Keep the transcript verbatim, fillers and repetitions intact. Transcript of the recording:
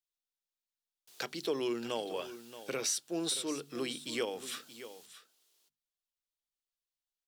Capitolul nouă. Răspunsul lui Iov.